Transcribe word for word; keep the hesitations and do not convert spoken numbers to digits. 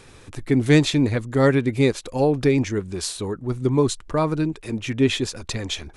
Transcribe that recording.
The Convention have guarded against all danger of this sort with the most provident and judicious attention.